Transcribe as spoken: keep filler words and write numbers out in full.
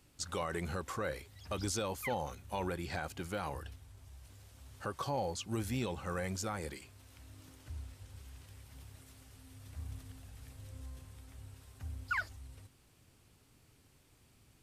guarding her prey, a gazelle fawn already half devoured. Her calls reveal her anxiety.